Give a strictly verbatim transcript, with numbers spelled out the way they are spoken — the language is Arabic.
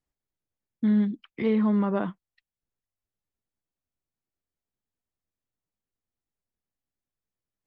امم ايه هما بقى؟